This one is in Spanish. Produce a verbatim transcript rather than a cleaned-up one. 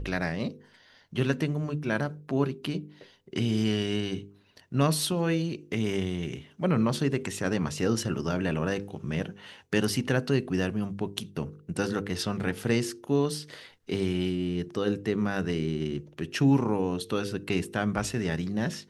clara, ¿eh? Yo la tengo muy clara porque eh, no soy, eh, bueno, no soy de que sea demasiado saludable a la hora de comer, pero sí trato de cuidarme un poquito. Entonces, lo que son refrescos, eh, todo el tema de pues, churros, todo eso que está en base de harinas,